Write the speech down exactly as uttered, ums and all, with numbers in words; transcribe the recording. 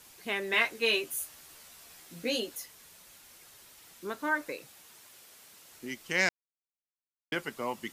can Matt Gaetz beat McCarthy? He can. Difficult because